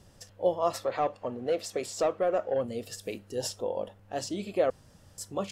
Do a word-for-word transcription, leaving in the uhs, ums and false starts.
or ask for help on the Navy Space subreddit or Navy Space Discord, as you can get much